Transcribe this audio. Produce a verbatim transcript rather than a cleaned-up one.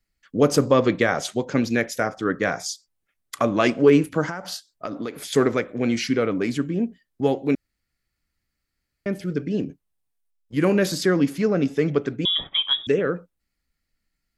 What's above a gas? What comes next after a gas? A light wave, perhaps, uh, like sort of like when you shoot out a laser beam. Well, when you through the beam, you don't necessarily feel anything, but the beam is there.